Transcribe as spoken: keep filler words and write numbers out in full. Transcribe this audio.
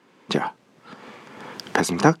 자, 배승탁